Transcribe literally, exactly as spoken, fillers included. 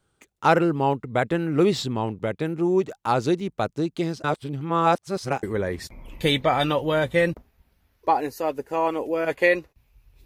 ارل ماونٹ بیٹن لوئس ماونٹ بیٹن روٗدۍ آزٲدی پتہٕ کینٛہَس حمایتس رٲوِلۍ. Key button not working. Button inside the car not working.